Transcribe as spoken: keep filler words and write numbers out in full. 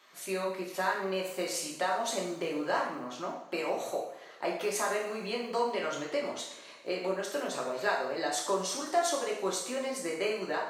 quizá necesitamos endeudarnos, ¿no? Pero ojo, hay que saber muy bien dónde nos metemos. Eh, bueno, esto no es algo aislado, ¿eh? Las consultas sobre cuestiones de deuda